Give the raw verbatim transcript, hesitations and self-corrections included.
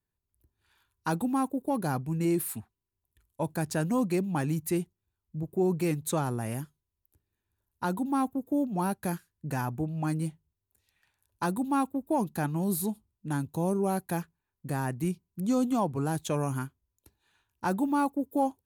Agụmakwụkwọ ga-abụ n'efu, ọkacha n'oge mmalite bụkwa oge ntọala ya. Agụmakwụkwọ ụmụaka ga-abụ mmanye. Agụmakwụkwọ nka na ụzụ na nke ọrụ aka ga-adị nye onye ọbụla chọrọ ha. Agụmakwụkwọ